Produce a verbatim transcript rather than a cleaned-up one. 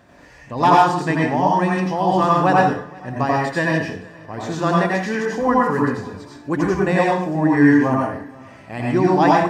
It allows us to make long-range calls on weather, and by extension, prices on next year's corn, for instance, which we've nailed four years running. And you'll like